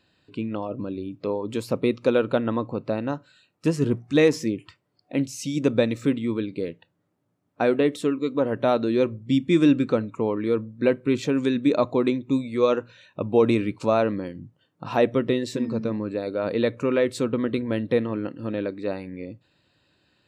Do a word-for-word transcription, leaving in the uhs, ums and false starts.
Normally तो जो सफ़ेद कलर का नमक होता है ना, just replace it and see the benefit you will get. Iodide salt को एक बार हटा दो, your BP will be controlled, your blood pressure will be according to your body requirement, hypertension खत्म हो जाएगा, इलेक्ट्रोलाइट्स ऑटोमेटिक मेंटेन होने लग जाएंगे.